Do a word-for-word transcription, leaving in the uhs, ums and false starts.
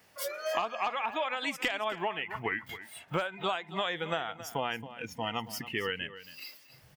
I, I, I thought I'd at least get an ironic whoop, but like not even that. It's fine. It's fine. I'm secure in it.